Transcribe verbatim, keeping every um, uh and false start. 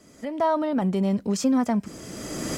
아름다움을 만드는 우신 화장품